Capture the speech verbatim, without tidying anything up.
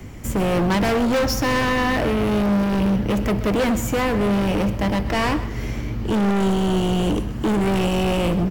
Eh, maravillosa eh, esta experiencia de estar acá y, y de